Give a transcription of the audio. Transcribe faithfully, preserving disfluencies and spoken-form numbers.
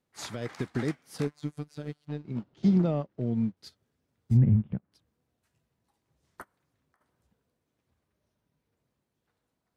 zweite Plätze zu verzeichnen in China und in England.